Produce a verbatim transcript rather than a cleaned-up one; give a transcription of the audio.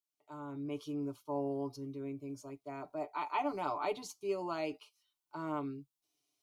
um, making the folds and doing things like that. But I, I don't know. I just feel like, um,